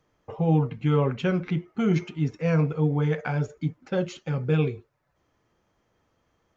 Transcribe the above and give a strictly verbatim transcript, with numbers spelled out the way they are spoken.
The old girl gently pushed his hand away as he touched her belly.